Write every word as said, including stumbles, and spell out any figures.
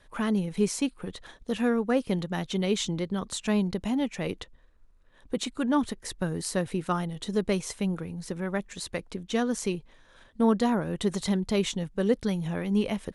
cranny of his secret that her awakened imagination did not strain to penetrate. But she could not expose Sophie Viner to the base fingerings of a retrospective jealousy, nor Darrow to the temptation of belittling her in the effort